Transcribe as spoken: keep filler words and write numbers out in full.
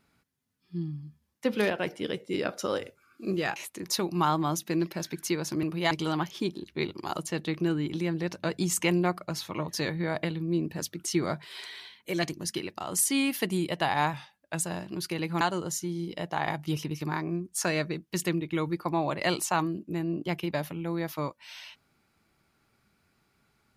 Hmm. Det blev jeg rigtig, rigtig optaget af. Ja, det er to meget, meget spændende perspektiver, som inde på jer. Jeg glæder mig helt vildt meget til at dykke ned i lige om lidt, og I skal nok også få lov til at høre alle mine perspektiver. Eller det er måske lidt bare at sige, fordi at der er, altså nu skal jeg lægge håndet og sige, at der er virkelig, virkelig mange, så jeg vil bestemt ikke love, at vi kommer over det alt sammen, men jeg kan i hvert fald love jer for,